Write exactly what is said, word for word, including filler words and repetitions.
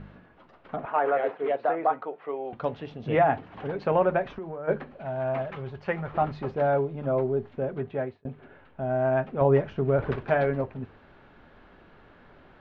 at high level through the season. That back up through consistency. Yeah, but it's a lot of extra work. Uh, there was a team of fanciers there, you know, with uh, with Jason. Uh, all the extra work of the pairing up and